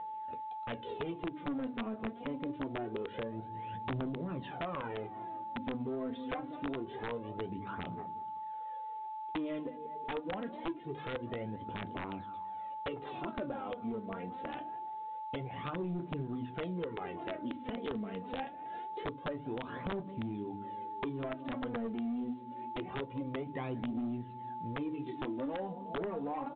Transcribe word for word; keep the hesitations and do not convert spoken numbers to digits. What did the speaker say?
I can't control my thoughts, I can't control my emotions, and the more I try, the more stressful and challenging they become. And I want to take some time today in this podcast and talk about your mindset and how you can reframe your mindset, reset your mindset to a place that will help you in your lifestyle for diabetes and help you make diabetes maybe just a little or a lot